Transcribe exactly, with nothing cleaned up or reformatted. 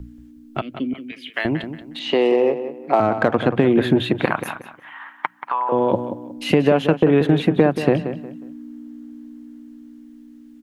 তোমার best friend সে কারোর সাথে রিলেশনশিপে আছে, তো সে যার সাথে রিলেশনশিপে আছে